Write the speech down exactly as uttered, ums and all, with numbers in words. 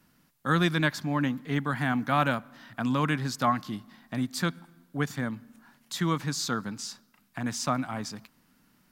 Early the next morning, Abraham got up and loaded his donkey, and he took with him two of his servants and his son Isaac.